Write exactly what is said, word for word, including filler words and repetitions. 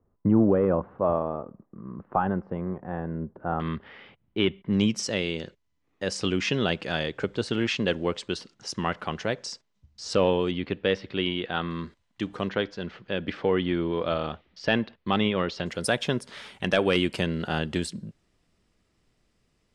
new way of uh, financing, and um, it needs a a solution like a crypto solution that works with smart contracts. So you could basically um, do contracts and uh, before you uh, send money or send transactions, and that way you can uh, do